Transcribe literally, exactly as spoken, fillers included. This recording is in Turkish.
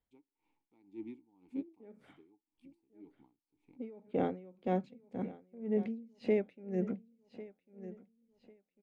Bence bir muhalefet partisi de yok, kimse de yok maalesef yani. Yok yani yok gerçekten. Öyle bir şey yapayım dedim. Şey yapayım dedim.